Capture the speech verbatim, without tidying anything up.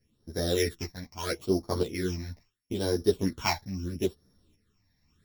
various different types all come at you in, you know, different patterns and different